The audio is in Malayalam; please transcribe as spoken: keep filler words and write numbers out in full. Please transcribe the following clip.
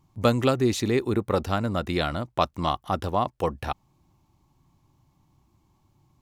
ബംഗ്ലാദേശിലെ ഒരു പ്രധാന നദിയാണ് പദ്മ അഥവാ പൊഡ്ഡ.